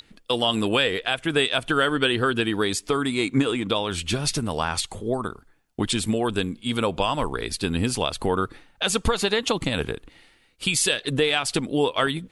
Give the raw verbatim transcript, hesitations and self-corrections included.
along the way. After they, after everybody heard that he raised thirty-eight million dollars just in the last quarter, which is more than even Obama raised in his last quarter as a presidential candidate. He said, they asked him, well, are you